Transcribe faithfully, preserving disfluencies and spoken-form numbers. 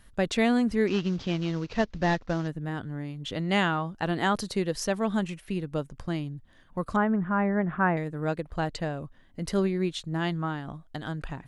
By trailing through Egan Canyon, we cut the backbone of the mountain range, and now, at an altitude of several hundred feet above the plain, we're climbing higher and higher the rugged plateau until we reach Nine Mile and Unpack.